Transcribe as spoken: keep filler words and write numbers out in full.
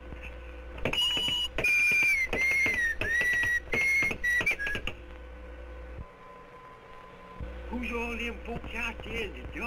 Who's all them folks out there in the dark?